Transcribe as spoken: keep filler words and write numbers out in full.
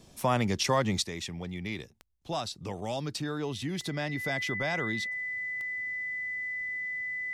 finding a charging station when you need it. Plus, the raw materials used to manufacture batteries